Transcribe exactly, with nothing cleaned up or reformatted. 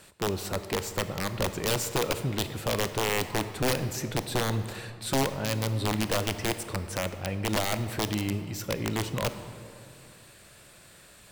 Bus hat gestern Abend als erste öffentlich geförderte Kulturinstitution zu einem Solidaritätskonzert eingeladen für die israelischen Opfer